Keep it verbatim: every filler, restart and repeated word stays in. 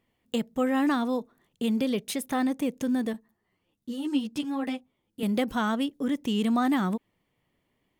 എപ്പോഴാണാവോ എന്റെ ലക്ഷ്യസ്ഥാനത്ത് എത്തുന്നത്? ഈ മീറ്റിങ്ങോടെ എന്റെ ഭാവി ഒരു തീരുമാനാവും.